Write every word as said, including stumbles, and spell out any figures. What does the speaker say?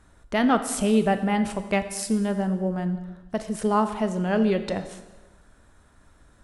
Dare not say that man forgets sooner than woman, that his love has an earlier death.